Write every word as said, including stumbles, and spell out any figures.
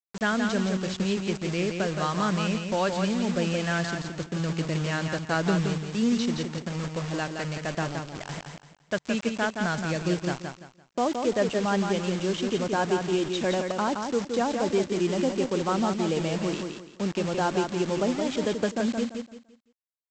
जम्मू कश्मीर के जिले पुलवामा में फौज ने मुबैना शिद्दत पसंदों के दरमियान तसादुम में तीन शिद्दत पसंदों को हलाक करने का दावा किया है। तफसील के साथ नासिया गुलसा। फौज के तर्जुमान जनील जोशी के मुताबिक ये झड़प आज सुबह चार बजे श्रीनगर के पुलवामा जिले में हुई। उनके मुताबिक ये मुबैना शिद्दत पसंद